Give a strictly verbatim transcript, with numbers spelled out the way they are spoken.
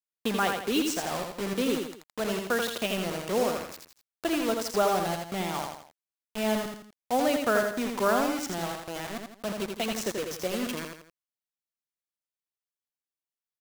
He might be so, indeed, when he first came in the door, but he looks well enough now, and only for a few groans now and then when he thinks of its danger.